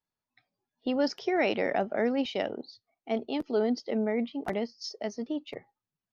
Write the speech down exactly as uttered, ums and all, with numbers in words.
He was curator of early shows, and influenced emerging artists as a teacher.